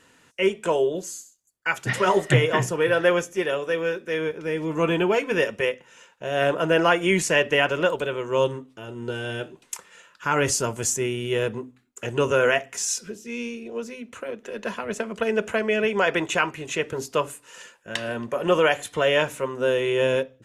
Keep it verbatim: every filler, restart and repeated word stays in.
eight goals after twelve gate or something, and there was, you know, they were they were they were running away with it a bit. Um, and then, like you said, they had a little bit of a run, and uh, Harris, obviously, um, another ex. Was he? Was he? Did Harris ever play in the Premier League? Might have been Championship and stuff. Um, but another ex-player from the uh,